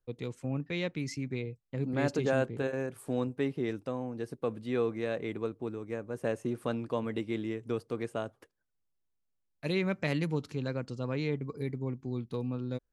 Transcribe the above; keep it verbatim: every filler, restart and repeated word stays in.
होते हो, फोन पे या पीसी पे या फिर प्ले मैं तो स्टेशन पे? ज़्यादातर फ़ोन पे ही खेलता हूँ, जैसे पबजी हो गया, एट बल पूल हो गया, बस ऐसे ही फन कॉमेडी के लिए दोस्तों के साथ। अरे मैं पहले बहुत खेला करता था भाई, एट एट बॉल पूल तो मतलब